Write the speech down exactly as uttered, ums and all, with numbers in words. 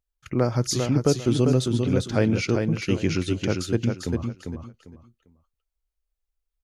hat sich Lübbert besonders um die lateinische und griechische Syntax verdient gemacht.